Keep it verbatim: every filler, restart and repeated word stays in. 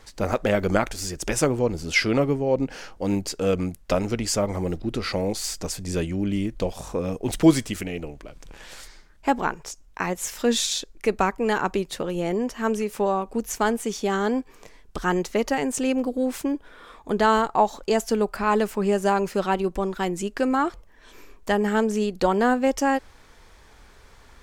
Dann hat man ja gemerkt, es ist jetzt besser geworden, es ist schöner geworden und ähm, dann würde ich sagen, haben wir eine gute Chance, dass wir dieser Juli doch äh, uns positiv in Erinnerung bleibt. Herr Brandt, als frisch gebackener Abiturient haben Sie vor gut zwanzig Jahren Brandwetter ins Leben gerufen und da auch erste lokale Vorhersagen für Radio Bonn-Rhein-Sieg gemacht. Dann haben Sie Donnerwetter